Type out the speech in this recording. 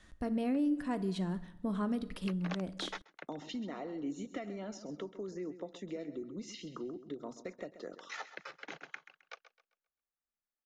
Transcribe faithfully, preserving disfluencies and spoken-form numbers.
By marrying Khadija, Mohammed became rich. En finale, les Italiens sont opposés au Portugal de Luís Figo devant spectateurs.